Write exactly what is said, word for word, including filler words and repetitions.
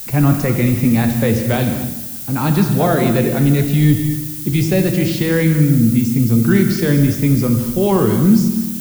cannot take anything at face value. And I just worry that, I mean, if you if you say that you're sharing these things on groups, sharing these things on forums,